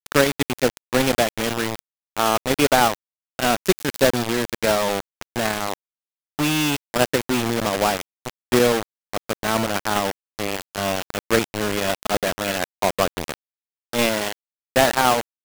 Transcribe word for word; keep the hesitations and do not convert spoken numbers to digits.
crazy because bringing back memories. Uh, maybe about uh, six or seven years ago now, we, when I say we, me and my wife, built a phenomenal house in uh, a great area of Atlanta called Buckingham. And that house